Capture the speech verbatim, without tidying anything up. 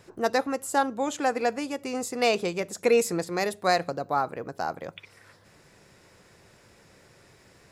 Να το έχουμε σαν μπούσουλα δηλαδή για την συνέχεια, για τις κρίσιμες ημέρες που έρχονται από αύριο μεθαύριο.